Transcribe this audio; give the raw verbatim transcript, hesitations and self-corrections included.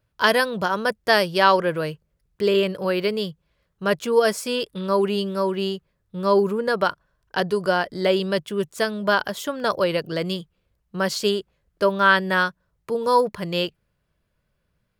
ꯑꯔꯪꯕ ꯑꯃꯇ ꯌꯥꯎꯔꯔꯣꯏ, ꯄ꯭ꯂꯦꯟ ꯑꯣꯏꯔꯅꯤ, ꯃꯆꯨ ꯑꯁꯤ ꯉꯧꯔꯤ ꯉꯧꯔꯤ ꯉꯧꯔꯨꯅꯕ ꯑꯗꯨꯒ ꯂꯩ ꯃꯆꯨ ꯆꯪꯕ ꯑꯁꯨꯝꯅ ꯑꯣꯏꯔꯛꯂꯅꯤ, ꯃꯁꯤ ꯇꯣꯉꯥꯟꯅ ꯄꯨꯉꯧ ꯐꯅꯦꯛ